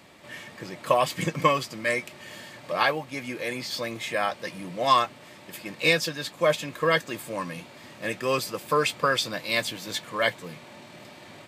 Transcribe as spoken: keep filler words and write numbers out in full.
because it cost me the most to make. But I will give you any slingshot that you want if you can answer this question correctly for me. And it goes to the first person that answers this correctly.